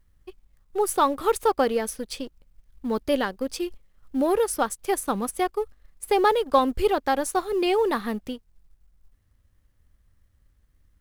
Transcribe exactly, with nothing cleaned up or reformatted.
ମୁଁ ସଙ୍ଘର୍ଷ କରିଆସୁଛି, ମୋତେ ଲାଗୁଛି ମୋର ସ୍ୱାସ୍ଥ୍ୟ ସମସ୍ୟାକୁ ସେମାନେ ଗମ୍ଭୀରତାର ସହ ନେଉନାହାନ୍ତି।